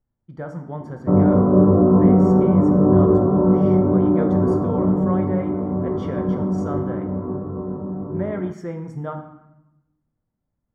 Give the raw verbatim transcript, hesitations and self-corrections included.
He doesn't want her to go. This is Nutbush, where you go to the store on Friday and church on Sunday. Mary sings Nut...